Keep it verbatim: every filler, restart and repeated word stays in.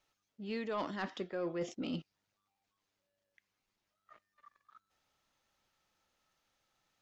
You don't have to go with me.